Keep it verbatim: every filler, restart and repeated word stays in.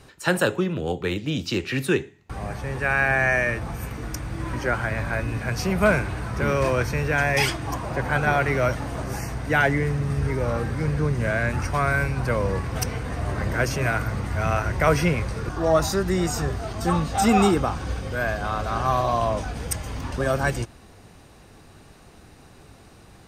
参赛规模为历届之最。我现在就很很很兴奋，就现在就看到那个亚运那个运动员穿就很开心啊，呃，很高兴。我是第一次，尽尽力吧，对啊，然后不要太紧。